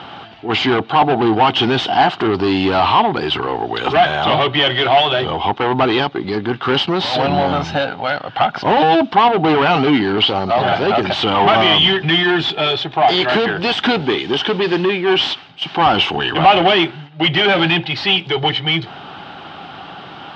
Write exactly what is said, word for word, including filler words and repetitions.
Of course, you're probably watching this after the uh, holidays are over with. Right. Now. So I hope you had a good holiday. So hope everybody up. You get a good Christmas. Well, when will this hit? Where, approximately? Oh, probably around New Year's. I'm okay, thinking okay. so. It might um, be a year, New Year's uh, surprise. It right could. Here. This could be. This could be the New Year's surprise for you. And right by the way, we do have an empty seat, which means